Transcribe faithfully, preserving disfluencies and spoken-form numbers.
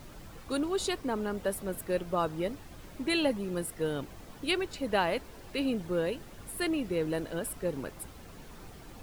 कुनवुह शतھ نمنمتس منٛز کٔر بابیَن دِل لگی منٛز کٲم، ییٚمِچ ہدایت تہنٛدۍ بٲے سنی دیولن ٲس کٔرمٕژ۔